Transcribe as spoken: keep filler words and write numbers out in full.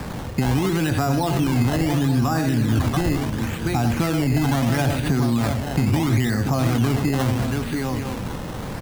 And even if I wasn't invited to speak, I'd certainly do my best to, uh, to be here, because I do feel, I do feel